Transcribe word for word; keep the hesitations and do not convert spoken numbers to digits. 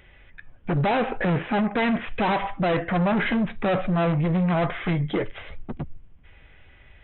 The bus is sometimes staffed by promotions personnel giving out free gifts.